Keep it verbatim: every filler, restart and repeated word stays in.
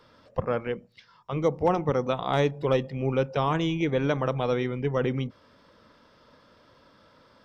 படுறாரு. அங்கே போன பிறகு தான் ஆயிரத்தி தொள்ளாயிரத்தி மூணில் தானியங்கி வெள்ளை மட மதவை வந்து வடிவமை